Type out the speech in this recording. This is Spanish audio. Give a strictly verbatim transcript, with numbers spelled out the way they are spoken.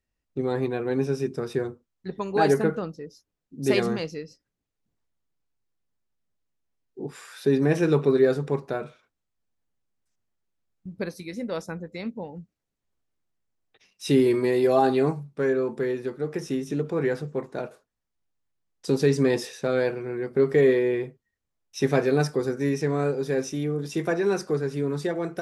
imaginarme en esa situación. Le pongo No, yo esta creo, entonces. Seis dígame, meses. uf, seis meses lo podría soportar. Pero sigue siendo bastante tiempo. Sí, medio año, pero pues yo creo que sí, sí lo podría soportar. Son seis meses, a ver, yo creo que si fallan las cosas, dice más, o sea, si, si fallan las cosas y uno sí aguanta